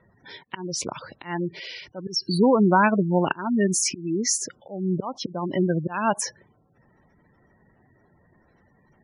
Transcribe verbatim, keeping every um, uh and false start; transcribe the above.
aan de slag. En dat is zo'n waardevolle aanwinst geweest, omdat je dan inderdaad